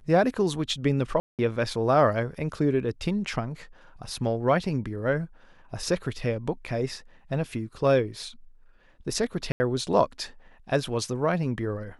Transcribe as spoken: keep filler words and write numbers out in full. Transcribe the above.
The articles which had been the property of Vassalaro included a tin trunk, a small writing bureau, a secretaire bookcase, and a few clothes. The secretaire was locked, as was the writing bureau.